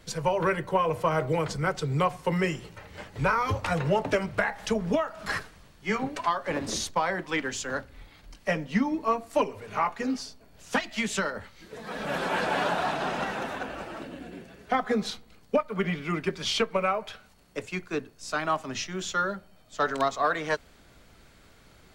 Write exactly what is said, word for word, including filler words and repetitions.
have already qualified once, and that's enough for me. Now I want them back to work. You are an inspired leader, sir. And you are full of it, Hopkins. Thank you, sir. Hopkins, what do we need to do to get this shipment out? If you could sign off on the shoes, sir. Sergeant Ross already has...